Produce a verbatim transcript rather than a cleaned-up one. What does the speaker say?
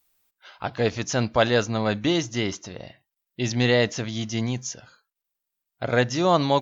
а коэффициент полезного бездействия измеряется в единицах. Родион мог